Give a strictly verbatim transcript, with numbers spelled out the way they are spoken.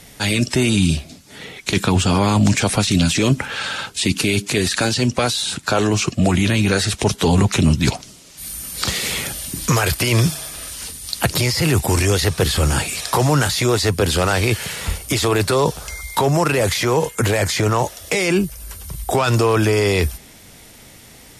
gente y que causaba mucha fascinación. Así que que descanse en paz, Carlos Molina, y gracias por todo lo que nos dio. Martín, ¿a quién se le ocurrió ese personaje? ¿Cómo nació ese personaje? Y sobre todo, ¿cómo reaccionó, reaccionó él cuando le